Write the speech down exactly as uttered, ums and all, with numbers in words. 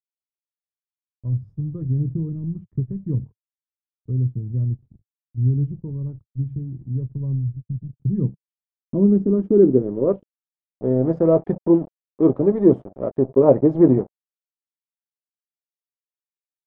Aslında genetiği oynanmış köpek yok. Öyle söyleyeyim. Yani biyolojik olarak bir şey yapılan türü yok. Ama mesela şöyle bir deneme var. Ee, mesela Pitbull ırkını biliyorsun. Yani Pitbull herkes biliyor.